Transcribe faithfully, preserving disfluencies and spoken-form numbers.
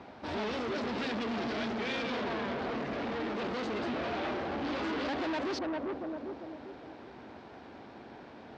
لكن ما فيش ما فيش ما فيش